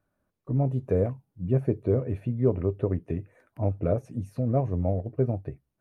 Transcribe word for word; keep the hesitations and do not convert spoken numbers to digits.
Commanditaires, bienfaiteurs et figures de l'autorité en place y sont largement représentés.